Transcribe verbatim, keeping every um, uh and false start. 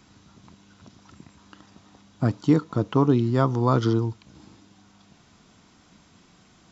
о тех которые я вложил